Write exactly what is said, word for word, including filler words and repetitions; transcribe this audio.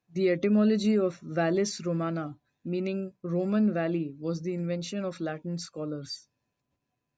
The etymology of "Vallis Romana", meaning "Roman valley", was the invention of Latin scholars.